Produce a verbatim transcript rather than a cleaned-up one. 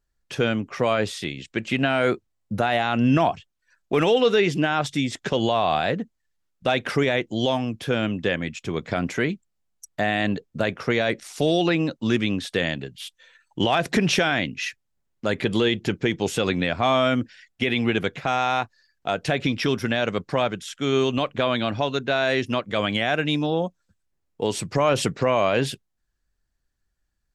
term crises, but, you know, they are not. When all of these nasties collide, they create long-term damage to a country and they create falling living standards. Life can change. They could lead to people selling their home, getting rid of a car, uh, taking children out of a private school, not going on holidays, not going out anymore. Well, surprise, surprise,